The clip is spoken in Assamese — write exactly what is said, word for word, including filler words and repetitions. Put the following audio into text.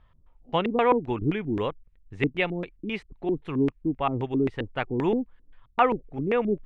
শনিবাৰৰ গধূলিবোৰত যেতিয়া মই ইষ্ট কোষ্ট ৰোডটো পাৰ হ'বলৈ চেষ্টা কৰোঁ আৰু কোনেও মোক